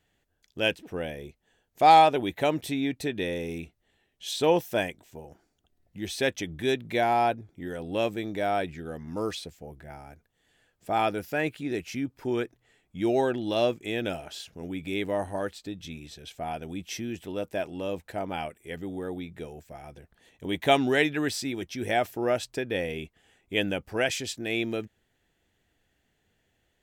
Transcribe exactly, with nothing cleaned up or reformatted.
Let's pray. Father, we come to you today so thankful. You're such a good God. You're a loving God. You're a merciful God. Father, thank you that you put your love in us when we gave our hearts to Jesus. Father, we choose to let that love come out everywhere we go, Father. And we come ready to receive what you have for us today in the precious name of